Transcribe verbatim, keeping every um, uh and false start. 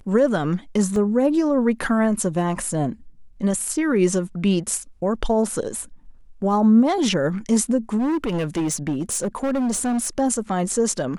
Rhythm is the regular recurrence of accent in a series of beats or pulses, while measure is the grouping of these beats according to some specified system